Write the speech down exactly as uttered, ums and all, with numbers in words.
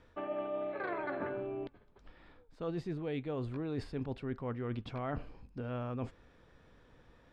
So this is where it goes. Really simple to record your guitar. The,